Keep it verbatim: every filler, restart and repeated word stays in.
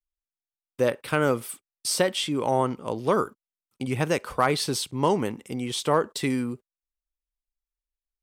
that kind of sets you on alert. You have that crisis moment and you start to